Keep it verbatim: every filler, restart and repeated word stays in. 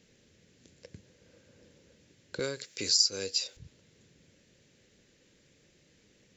как писать